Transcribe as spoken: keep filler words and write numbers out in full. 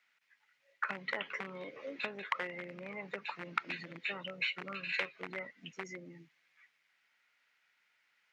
bikaba byatumye bazikorera ibinini byo kuringaniza urubyaro bishyirwa mu byo kurya by'izi nyoni